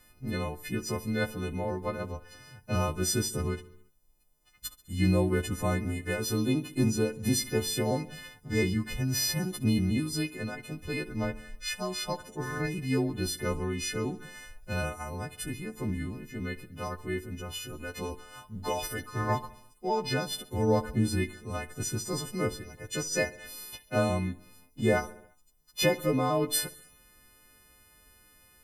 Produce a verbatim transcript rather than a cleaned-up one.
you know, Fields of Nephilim or whatever, uh, the sisterhood, you know where to find me. There's a link in the description where you can send me music and I can play it in my Shell-Shocked Radio Discovery show. Uh, I like to hear from you if you make darkwave, industrial metal, gothic rock, or just rock music like the Sisters of Mercy, like I just said. Um, yeah, check them out.